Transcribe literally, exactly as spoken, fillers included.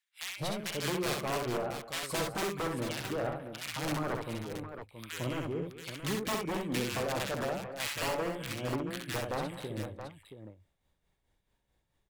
ᱦᱮᱸ ᱟᱹᱰᱤ ᱟᱠᱟᱣᱭᱟ ᱥᱚᱥᱟᱞ ᱵᱚᱱ ᱢᱮᱱᱜᱮᱭᱟ ᱟᱭᱢᱟ ᱨᱚᱠᱚᱢ ᱜᱮ ᱚᱱᱟᱜᱮ ᱱᱤᱛᱚᱜ ᱵᱚᱱ ᱧᱮᱞ ᱵᱟᱲᱟ ᱟᱠᱟᱫᱟ ᱫᱟᱨᱮ ᱱᱟᱹᱲᱤ ᱜᱟᱰᱟ ᱪᱮᱬᱮ